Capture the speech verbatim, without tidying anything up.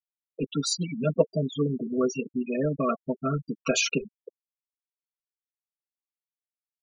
est aussi une importante zone de loisirs d'hiver dans la province de Tachkent.